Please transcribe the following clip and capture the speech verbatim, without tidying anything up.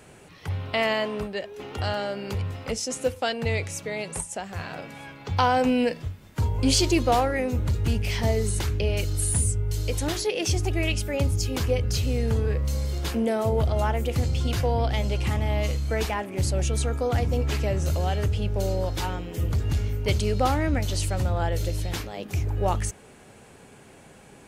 And um, it's just a fun new experience to have. Um, you should do ballroom because it's it's honestly it's just a great experience to get to know a lot of different people and to kind of break out of your social circle, I think, because a lot of the people um, that do ballroom are just from a lot of different like walks.